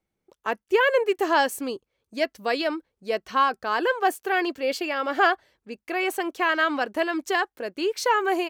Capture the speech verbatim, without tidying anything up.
अत्यानन्दितः अस्मि यत् वयं यथाकालं वस्त्राणि प्रेषयामः, विक्रयसङ्ख्यानां वर्धनं च प्रतीक्षामहे।